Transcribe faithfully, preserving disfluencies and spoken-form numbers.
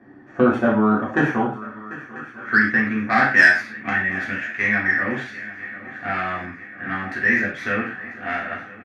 first ever official Free Thinking podcast. My name is Mister King. I'm your host. Um, and on today's episode, uh,